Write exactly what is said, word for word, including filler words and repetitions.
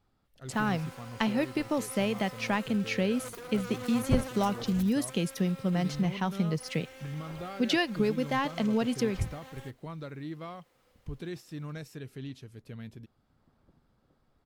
Time. I heard people say that track and trace is the easiest blockchain use case to implement in the health industry. Would you agree with that, and what is your experience?